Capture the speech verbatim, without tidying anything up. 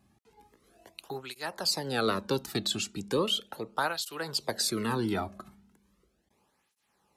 Obligat a assenyalar tot fet sospitós, el pare surt a inspeccionar el lloc.